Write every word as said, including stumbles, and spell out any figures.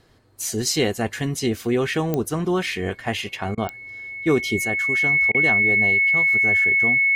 雌蟹在春季浮游生物增多时开始产卵，幼体在出生头两月内漂浮在水中，